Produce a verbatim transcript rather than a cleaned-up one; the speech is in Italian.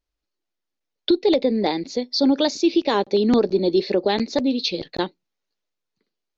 Tutte le tendenze sono classificate in ordine di frequenza di ricerca.